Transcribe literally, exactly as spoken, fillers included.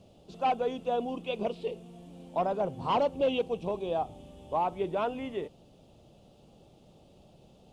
इसका गई तैमूर के घर से, और अगर भारत में ये कुछ हो गया तो आप ये जान लीजिए